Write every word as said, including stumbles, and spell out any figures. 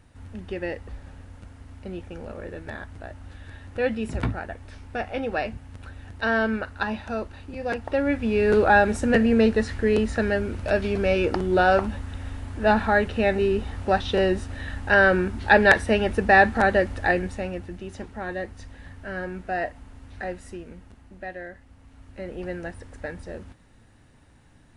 give it anything lower than that, but they're a decent product. But anyway, um, I hope you liked the review. Um, some of you may disagree, some of, of you may love the Hard Candy blushes. Um, I'm not saying it's a bad product, I'm saying it's a decent product, um, but I've seen better and even less expensive